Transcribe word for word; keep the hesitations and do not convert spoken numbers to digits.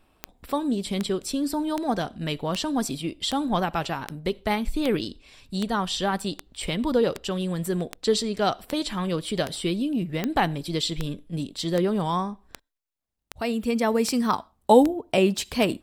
风靡全球轻松幽默的美国生活喜剧《生活大爆炸》 Big Bang Theory 一到十二季全部都有中英文字幕，这是一个非常有趣的学英语原版美剧的视频，你值得拥有哦。欢迎添加微信号 O H K